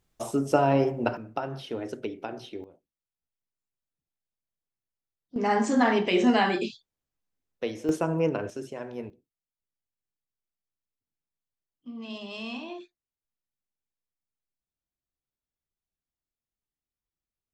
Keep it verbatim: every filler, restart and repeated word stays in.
是在南半球还是北半球啊？南是哪里？北是哪里？北是上面，南是下面。你